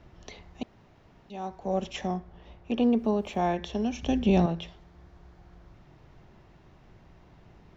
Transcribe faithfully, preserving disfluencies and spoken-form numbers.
Я корчу или не получается, ну что делать?